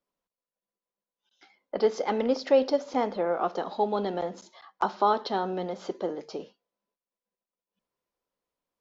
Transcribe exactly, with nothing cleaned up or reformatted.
It is the administrative centre of the homonymous Afarta municipality.